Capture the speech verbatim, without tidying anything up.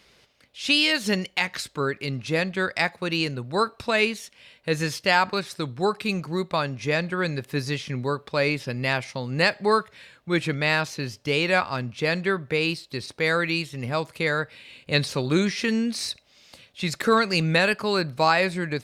She is an expert in gender equity in the workplace, has established the Working Group on Gender in the Physician Workplace, a national network which amasses data on gender-based disparities in healthcare and solutions. She's currently medical advisor to